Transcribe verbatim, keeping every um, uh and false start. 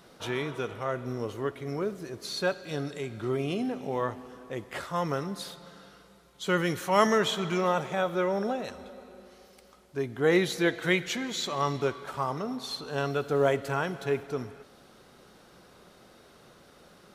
that Hardin was working with. It's set in a green or a commons, serving farmers who do not have their own land. They graze their creatures on the commons and at the right time take them